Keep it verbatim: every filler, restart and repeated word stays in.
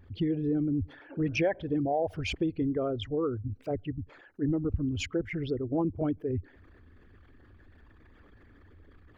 persecuted him and rejected him, all for speaking God's word. In fact, you remember from the scriptures that at one point they